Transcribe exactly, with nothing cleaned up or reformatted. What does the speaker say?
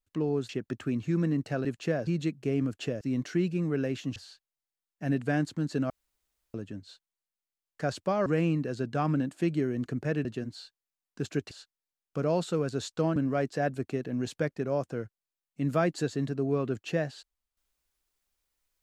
explores between human intelligence, chess, strategic game of chess, the intriguing relationships, and advancements in artificial intelligence. Kasparov reigned as a dominant figure in competitive intelligence, the strategist, but also as a staunch human rights advocate and respected author, invites us into the world of chess